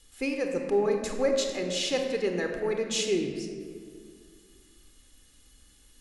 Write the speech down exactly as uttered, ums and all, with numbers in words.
Feet of the boy twitched and shifted in their pointed shoes.